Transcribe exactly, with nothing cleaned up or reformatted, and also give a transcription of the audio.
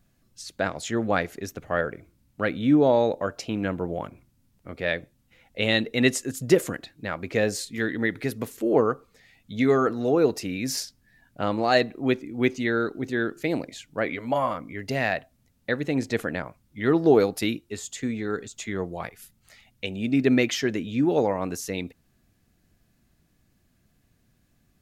spouse, your wife is the priority, right? You all are team number one, okay? And and it's it's different now because you're, you're because before your loyalties um, lied with with your with your families, right? Your mom, your dad, everything is different now. Your loyalty is to your is to your wife, and you need to make sure that you all are on the same page.